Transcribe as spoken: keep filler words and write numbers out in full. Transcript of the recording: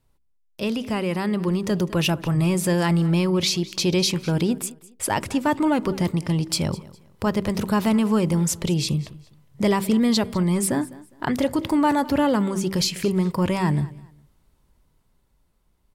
Eli, care era nebunită după japoneză, animeuri și cireși înfloriți, s-a activat mult mai puternic în liceu, poate pentru că avea nevoie de un sprijin. De la filme în japoneză, am trecut cumva natural la muzică și filme în coreeană.